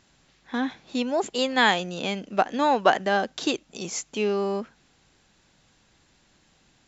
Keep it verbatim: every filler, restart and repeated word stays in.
!huh! he move in lah in the end but no but the kid is still